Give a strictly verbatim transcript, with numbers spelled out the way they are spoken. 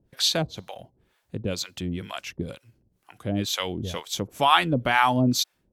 accessible, it doesn't do you much good. Okay, so yeah. so so find the balance.